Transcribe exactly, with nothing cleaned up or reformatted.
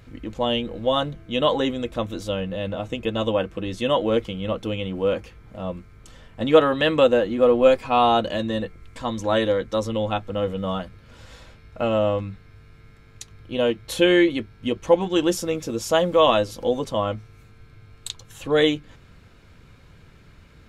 You're playing, one, you're not leaving the comfort zone, and I think another way to put it is you're not working, you're not doing any work. Um, and you got to remember that you got to work hard, and then it comes later. It doesn't all happen overnight. Um, you know, two, you, you're probably listening to the same guys all the time. Three,